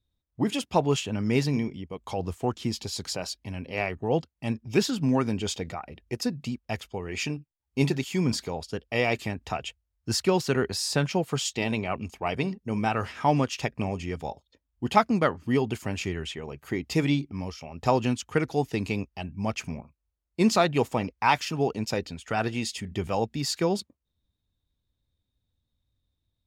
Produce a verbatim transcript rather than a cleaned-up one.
We've just published an amazing new ebook called The Four Keys to Success in an A I World, and this is more than just a guide. It's a deep exploration into the human skills that A I can't touch, the skills that are essential for standing out and thriving, no matter how much technology evolves. We're talking about real differentiators here, like creativity, emotional intelligence, critical thinking, and much more. Inside, you'll find actionable insights and strategies to develop these skills.